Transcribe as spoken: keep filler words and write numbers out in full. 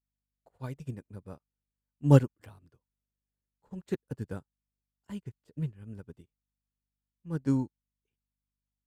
ꯈ꯭ꯋꯥꯏꯗꯒꯤ ꯅꯛꯅꯕ ꯃꯔꯨꯞ ꯔꯥꯝꯗꯣ ꯈꯣꯡꯆꯠ ꯑꯗꯨꯗ ꯑꯩꯒ ꯆꯠꯃꯤꯟꯅꯔꯝꯂꯕꯗꯤ ꯃꯗꯨ